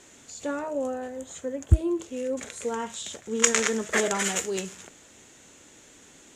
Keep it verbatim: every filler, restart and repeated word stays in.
Star Wars for the GameCube slash we are gonna play it on that Wii.